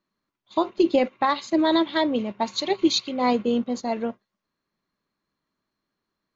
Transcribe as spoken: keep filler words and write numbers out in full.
خب دیگه بحث منم همینه، پس چرا هیچکی ندیده این پسر رو؟